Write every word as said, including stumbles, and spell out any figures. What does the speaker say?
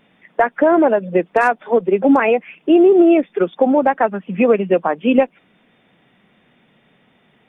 da Câmara dos Deputados, Rodrigo Maia, e ministros, como o da Casa Civil, Eliseu Padilha,